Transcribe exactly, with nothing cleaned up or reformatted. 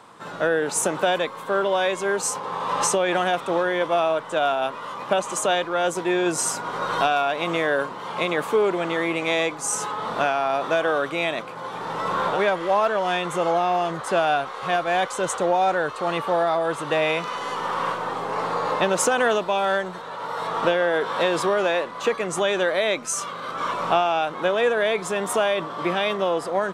are synthetic fertilizers, so you don't have to worry about uh, pesticide residues uh, in your in your food when you're eating eggs uh, that are organic. We have water lines that allow them to have access to water twenty-four hours a day. In the center of the barn, there is where the chickens lay their eggs. Uh, they lay their eggs inside behind those orange